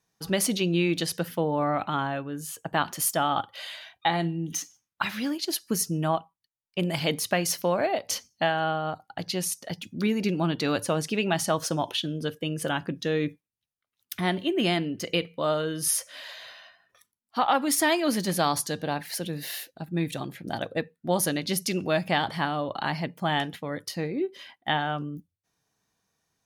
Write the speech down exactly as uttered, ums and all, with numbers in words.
was messaging you just before I was about to start, and I really just was not in the headspace for it. Uh, I just I really didn't want to do it. So I was giving myself some options of things that I could do. And in the end, it was, I was saying it was a disaster, but I've sort of, I've moved on from that. It, it wasn't. It just didn't work out how I had planned for it to. Um,